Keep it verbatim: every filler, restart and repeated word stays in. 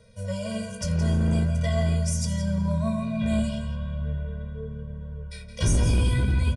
Faith to believe that you still want me. They say I need